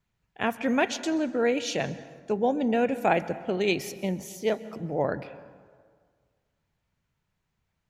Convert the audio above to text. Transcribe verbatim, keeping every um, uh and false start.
After much deliberation, the woman notified the police in Silkeborg.